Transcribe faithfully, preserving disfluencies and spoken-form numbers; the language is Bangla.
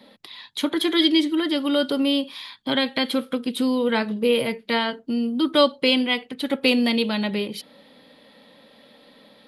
ছোট ছোট জিনিসগুলো যেগুলো তুমি ধরো একটা ছোট্ট কিছু রাখবে, একটা উম, দুটো পেন, একটা ছোট পেনদানি বানাবে।